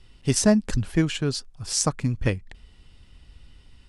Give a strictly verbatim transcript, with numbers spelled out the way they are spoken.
He sent Confucius a sucking pig.